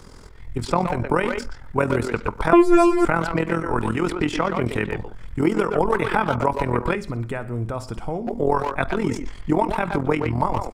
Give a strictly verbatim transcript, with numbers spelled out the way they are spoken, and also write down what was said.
If something breaks, whether it's the propeller, transmitter or the U S B charging cable, you either already have a drop-in replacement gathering dust at home, or at least you won't have to wait a month